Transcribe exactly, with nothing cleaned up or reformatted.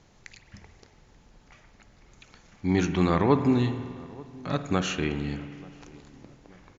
Международные отношения.